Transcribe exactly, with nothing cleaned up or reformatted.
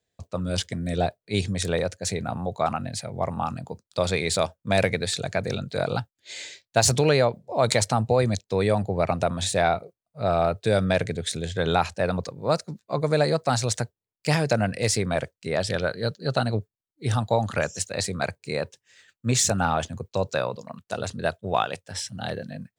mutta myöskin niille ihmisille, jotka siinä on mukana, niin se on varmaan niin kuin tosi iso merkitys sillä kätilön työllä. Tässä tuli jo oikeastaan poimittua jonkun verran tämmöisiä ö, työn merkityksellisyyden lähteitä, mutta voitko, onko vielä jotain sellaista käytännön esimerkkiä siellä, jotain niin kuin ihan konkreettista esimerkkiä, että missä nämä olisi niin kuin toteutunut, tällaiset mitä kuvailit tässä näitä, niin